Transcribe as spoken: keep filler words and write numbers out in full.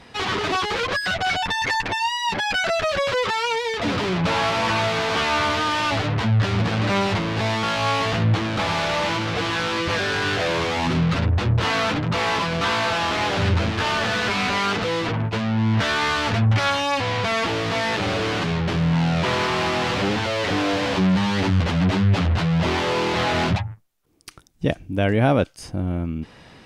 Yeah, there you have it. Um,